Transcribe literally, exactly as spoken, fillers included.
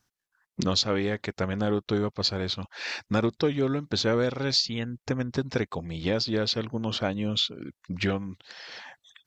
No sabía que también Naruto iba a pasar eso. Naruto yo lo empecé a ver recientemente, entre comillas, ya hace algunos años. eh, Yo